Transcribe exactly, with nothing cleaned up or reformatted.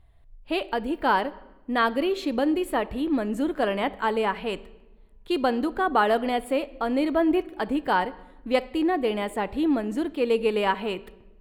हे अधिकार नागरी शिबंदीसाठी मंजूर करण्यात आले आहेत की बंदुका बाळगण्याचे अनिर्बंधित अधिकार व्यक्तींना देण्यासाठी मंजूर केले गेले आहेत.